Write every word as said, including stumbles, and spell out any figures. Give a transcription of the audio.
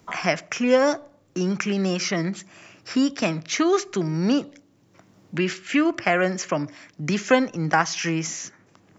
have clear inclinations, he can choose to meet with few parents from different industries.